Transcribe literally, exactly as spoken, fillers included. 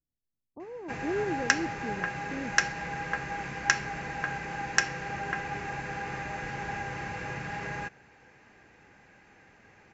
Oh, uy, buenísimo. Sí.